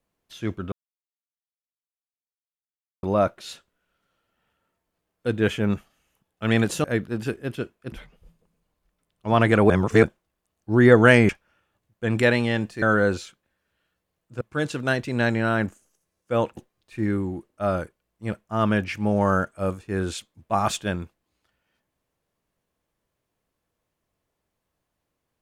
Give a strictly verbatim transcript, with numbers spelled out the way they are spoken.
Super Deluxe Edition. I mean, it's it's a, it's a, it's. I want to get away from it. Rearrange. Been getting into her as the Prince of nineteen ninety-nine felt to uh, you know homage more of his Boston